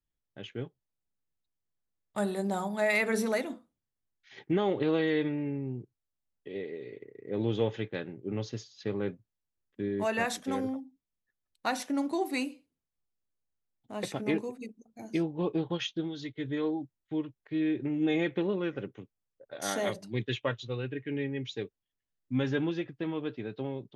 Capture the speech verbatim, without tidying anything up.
acho eu. Olha, não, é, é brasileiro? Não, ele é, hum, é, é luso-africano. Eu não sei se ele é de Olha, Cabo acho que Verde. não, acho que nunca ouvi. Acho que Epá, eu, nunca ouvi, por acaso. eu, go- eu gosto da música dele porque nem é pela letra, porque há, há Certo. muitas partes da letra que eu nem, nem percebo. Mas a música tem uma batida tão,